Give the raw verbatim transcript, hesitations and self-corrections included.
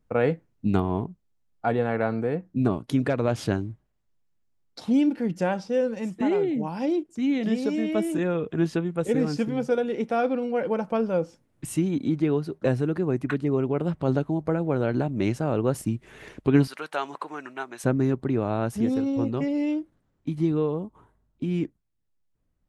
Rey, No, Ariana Grande, no, Kim Kardashian. Kim Kardashian en Sí, Paraguay. sí, en el shopping ¿Qué? paseo, en el shopping En el paseo shopping encima. pasó la- estaba con un gua- guardaespaldas. Sí, y llegó, su- eso es lo que voy, tipo, llegó el guardaespaldas como para guardar la mesa o algo así, porque nosotros estábamos como en una mesa medio privada, así hacia el fondo, ¿Qué? y llegó.